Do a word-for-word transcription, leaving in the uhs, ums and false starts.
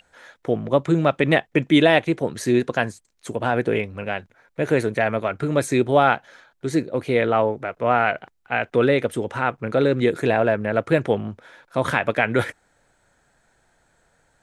ผมก็เพิ่งมาเป็นเนี่ยเป็นปีแรกที่ผมซื้อประกันสุขภาพให้ตัวเองเหมือนกันไม่เคยสนใจมาก่อนเพิ่งมาซื้อเพราะว่ารู้สึกโอเคเราแบบว่าอ่าตัวเลขกับสุขภาพมันก็เริ่มเยอะขึ้นแล้วอะไรแบบนี้แล้วเพื่อนผมเขาขายประกันด้วย